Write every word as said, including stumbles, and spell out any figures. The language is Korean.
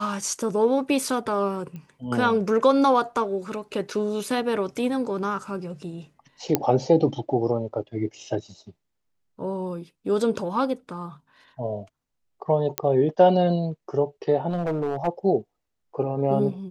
아, 진짜 너무 비싸다. 어, 그냥 물 건너왔다고 그렇게 두세 배로 뛰는구나, 가격이. 그치, 관세도 붙고 그러니까 되게 비싸지지. 어, 요즘 더 하겠다. 어, 그러니까 일단은 그렇게 하는 걸로 하고, 그러면 음,